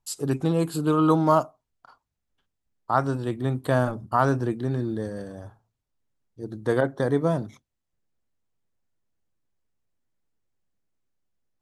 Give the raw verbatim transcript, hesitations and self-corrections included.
الاتنين اكس دول اللي هما عدد رجلين كام؟ عدد رجلين ال- الدجاج تقريبا.